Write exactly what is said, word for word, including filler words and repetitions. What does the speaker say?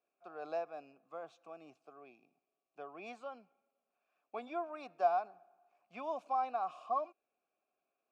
chapter eleven, verse twenty-three. The reason? When you read that, you will find a humble